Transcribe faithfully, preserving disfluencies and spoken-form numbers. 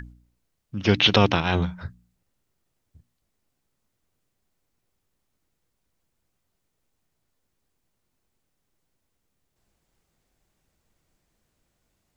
你就知道答案了。